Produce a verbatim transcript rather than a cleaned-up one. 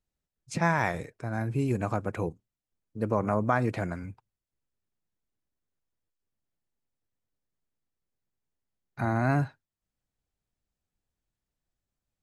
ใช่ตอนนั้นพี่อยู่นครปฐมจะบอกนะว่าบ้านอยู่แถวนั้นอ่า